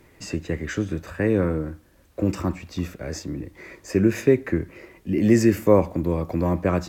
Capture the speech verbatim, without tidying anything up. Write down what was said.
c'est qu'il y a quelque chose de très euh, contre-intuitif à assimiler. C'est le fait que les, les efforts qu'on doit, qu'on doit impérativement